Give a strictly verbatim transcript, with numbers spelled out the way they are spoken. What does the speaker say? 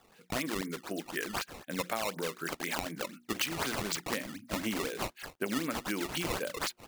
angering the cool kids and the power brokers behind them. If Jesus is a king, and he is, then we must do what he says.